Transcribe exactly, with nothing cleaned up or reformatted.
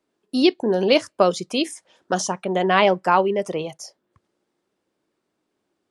Wy iepenen licht posityf, mar sakken dêrnei al gau yn it read.